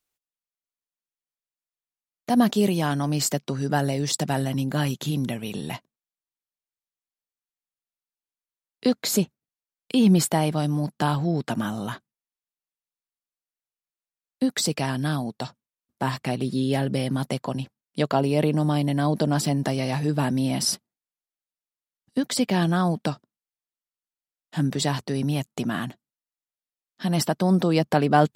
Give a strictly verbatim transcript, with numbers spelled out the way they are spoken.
Tämä kirja on omistettu hyvälle ystävälleni Guy Kinderille. Yksi. Ihmistä ei voi muuttaa huutamalla. Yksikään auto, pähkäili J L B Matekoni, joka oli erinomainen auton asentaja ja hyvä mies. Yksikään auto. Hän pysähtyi miettimään. Hänestä tuntui, että oli välttämättä